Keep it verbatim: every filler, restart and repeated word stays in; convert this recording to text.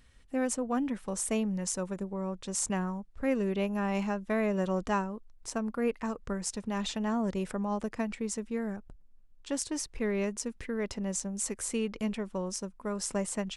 There is a wonderful sameness over the world just now, preluding, I have very little doubt, some great outburst of nationality from all the countries of Europe, just as periods of Puritanism succeed intervals of gross licentiousness.